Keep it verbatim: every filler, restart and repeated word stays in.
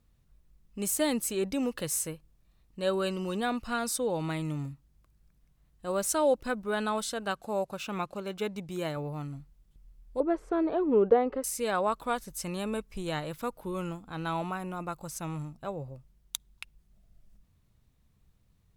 Ne senti edi mu kɛse, na ɛwɔ animonyam paa nso wɔ ɔman no mu. Ɛwɔ sɛ wopɛ bra na wohyɛ da kɔ kɔhwɛ makɔlagya dibea a ɛwɔ hɔ no. Wobɛsan ehunu dan kɛse a wakora tete nneɛma pii a ɛfa kuro no anaa ɔman no abakɔsɛm ho ɛwɔ hɔ.